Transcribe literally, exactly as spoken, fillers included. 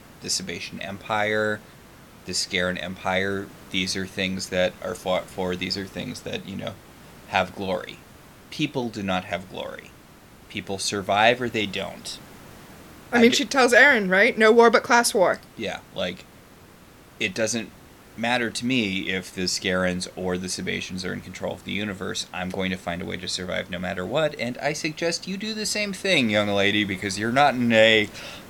the Sabatian Empire, the Scaran Empire. These are things that are fought for. These are things that, you know, have glory. People do not have glory. People survive or they don't. I, I mean, d- she tells Aaron, right? No war but class war. Yeah, like, it doesn't matter to me if the Scarans or the Sabatians are in control of the universe. I'm going to find a way to survive no matter what, and I suggest you do the same thing, young lady, because you're not in a